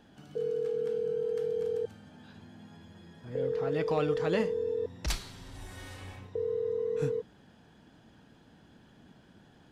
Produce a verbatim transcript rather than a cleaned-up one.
उठा ले, कॉल उठा ले।